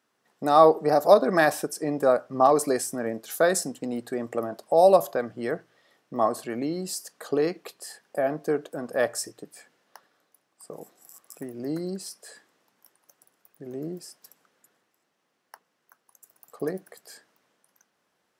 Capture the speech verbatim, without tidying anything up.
Now we have other methods in the mouse listener interface, and we need to implement all of them here. Mouse released, clicked, entered, and exited. So released, released, clicked,